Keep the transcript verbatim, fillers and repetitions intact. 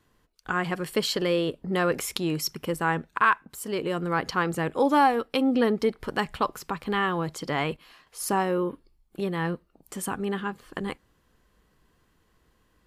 I have officially no excuse because I'm absolutely on the right time zone. Although England did put their clocks back an hour today. So, you know, does that mean I have an...